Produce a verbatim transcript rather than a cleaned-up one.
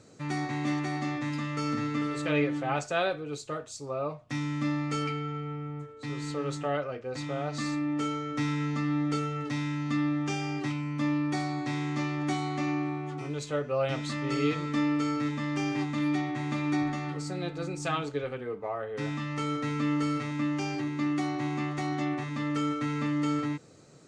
You just gotta get fast at it, but just start slow. So sort of start like this fast. And just start building up speed. Listen, it doesn't sound as good if I do a bar here.